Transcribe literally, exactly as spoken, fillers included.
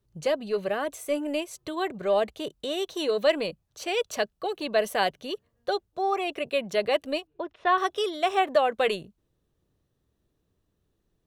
जब युवराज सिंह ने Stuart broad के एक ही ओवर में छह छक्कों की बरसात की तो पूरे क्रिकेट जगत में उत्साह की लहर दौड़ पड़ी।